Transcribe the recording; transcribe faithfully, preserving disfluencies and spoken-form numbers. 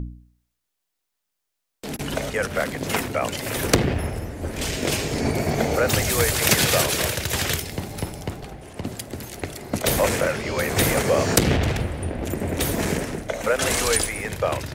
Care package inbound. Friendly U A V inbound. Hostile U A V above. Friendly U A V inbound.